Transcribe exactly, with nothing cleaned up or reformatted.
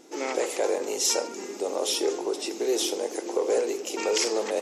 Pekare nisam donosio kući, bili su nekako veliki, mrzilo me